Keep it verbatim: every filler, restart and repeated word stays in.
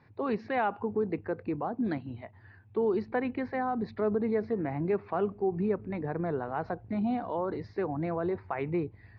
तो इससे आपको कोई दिक्कत की बात नहीं है। तो इस तरीके से आप स्ट्रॉबेरी जैसे महंगे फल को भी अपने घर में लगा सकते हैं और इससे होने वाले फ़ायदे